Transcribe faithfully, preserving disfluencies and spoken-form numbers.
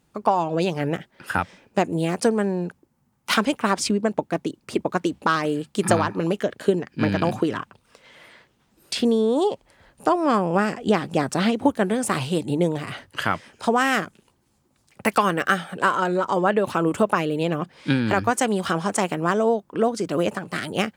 ก็กองไว้อย่างนั้นน่ะแบบนี้จนมันทำให้กราฟชีวิตมันปกติผิดปกติไปกิจวัตรมันไม่เกิดขึ้นอ่ะมันก็ต้องคุยละทีนี้ต้องมองว่าอยากอยากจะให้พูดกันเรื่องสาเหตุนิดนึงค่ะครับเพราะว่าแต่ก่อนนะอ่ะเราเอาเราเอาว่าโดยความรู้ทั่วไปเลยเนี่ยเนาะเราก็จะมีความเข้าใจกันว่าโรคโรคจิตเวชต่างๆเนี้ย